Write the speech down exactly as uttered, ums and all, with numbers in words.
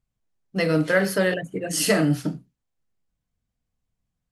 de control sobre la situación.